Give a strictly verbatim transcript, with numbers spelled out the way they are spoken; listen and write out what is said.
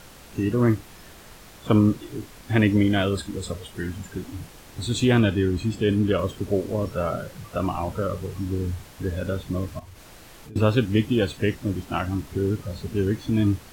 Peter, ikke? Som han ikke mener adskiller sig fra spøgelseskrigen. Og så siger han, at det jo i sidste ende bliver også forbrugere, der, der må afgøre, hvor de vil, vil have deres mad fra. Det er så også et vigtigt aspekt, når vi snakker om kød. Altså, det er jo ikke sådan en